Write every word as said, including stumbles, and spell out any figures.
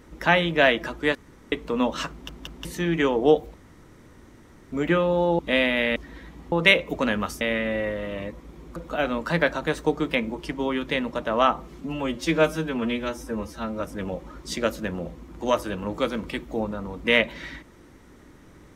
海外格安チケットの発券数量を無料、えー、で行います。えー、あの海外格安航空券ご希望予定の方は、もういちがつでもにがつでもさんがつでもしがつでもごがつでもろくがつでも結構なので、